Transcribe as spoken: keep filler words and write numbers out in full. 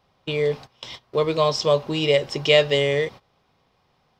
here where we're gonna smoke weed at together.